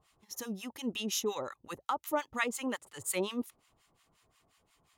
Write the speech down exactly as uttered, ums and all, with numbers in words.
so you can be sure with upfront pricing that's the same